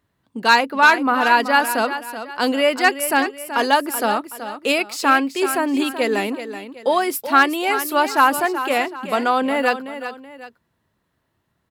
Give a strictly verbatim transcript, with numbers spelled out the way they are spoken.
गायकवाड़ महाराजासभ अंग्रेजक सङ्ग अलगसँ एक शान्ति सन्धि कयलनि ओ स्थानीय स्वशासनकेँ बनौने रखबाक।